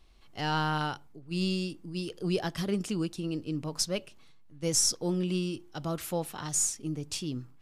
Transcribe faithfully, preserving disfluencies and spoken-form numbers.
Uh, we we we are currently working in, in Boksburg. There's only about four of us in the team.